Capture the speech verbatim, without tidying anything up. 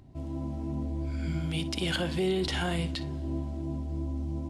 mit ihrer Wildheit,